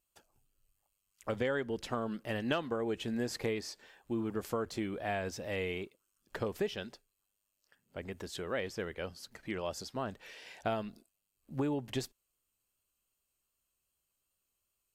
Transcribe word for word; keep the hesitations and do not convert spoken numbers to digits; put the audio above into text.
a variable term and a number, which in this case we would refer to as a coefficient. If I can get this to erase, there we go, the computer lost its mind. Um, we will just